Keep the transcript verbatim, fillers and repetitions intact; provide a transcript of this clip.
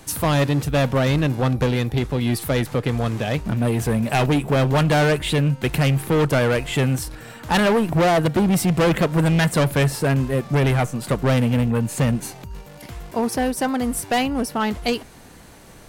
It's fired into their brain, and one billion people used Facebook in one day. Amazing. A week where One Direction became Four Directions, and a week where the B B C broke up with the Met Office, and it really hasn't stopped raining in England since. Also, someone in Spain was fined eight